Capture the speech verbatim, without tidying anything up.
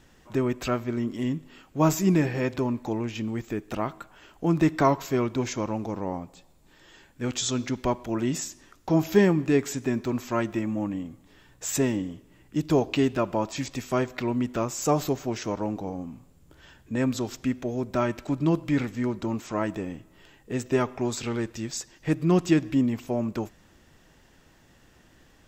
they were traveling in was in a head-on collision with a truck on the Kalkfeld-Oshuarongo Road. The Ochison-Jupa police confirmed the accident on Friday morning, saying it occurred about fifty-five kilometers south of Oshuarongo. Names of people who died could not be revealed on Friday, as their close relatives had not yet been informed of